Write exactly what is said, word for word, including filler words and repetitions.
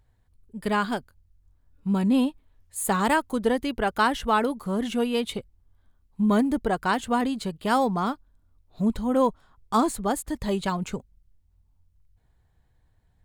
ગ્રાહક, "મને સારા કુદરતી પ્રકાશવાળું ઘર જોઈએ છે. મંદ પ્રકાશવાળી જગ્યાઓમાં હું થોડો અસ્વસ્થ થઈ જાઉં છું."